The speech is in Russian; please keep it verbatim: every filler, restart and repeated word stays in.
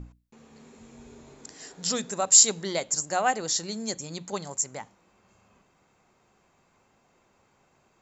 джой ты вообще блядь разговариваешь или нет я не понял тебя